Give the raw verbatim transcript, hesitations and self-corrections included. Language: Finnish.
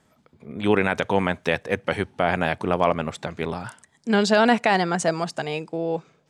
juuri näitä kommentteja, että etpä hyppää enää ja kyllä valmennus tämän pilaa? No se on ehkä enemmän semmoista niin kuin